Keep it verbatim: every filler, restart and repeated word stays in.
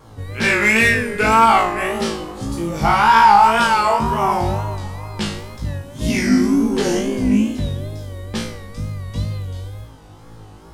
living in darkness to hide our wrong. You